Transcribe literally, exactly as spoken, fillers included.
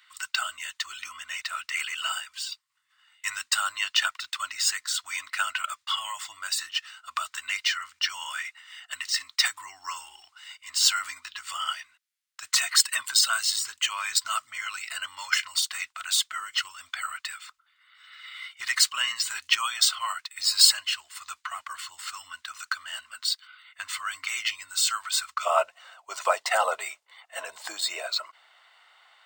of the Tanya to illuminate our daily lives. In the Tanya, chapter twenty-six, we encounter a powerful message about the nature of joy and its integral role in serving the divine. The text emphasizes that joy is not merely an emotional state but a spiritual imperative. It explains that a joyous heart is essential for the proper fulfillment of the commandments and for engaging in the service of God with vitality and enthusiasm.